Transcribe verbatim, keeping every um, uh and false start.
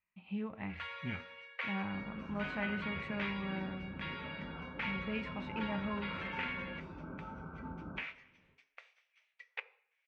Heel erg. Ja. Ja, wat zij dus ook zo uh, bezig was in haar hoofd.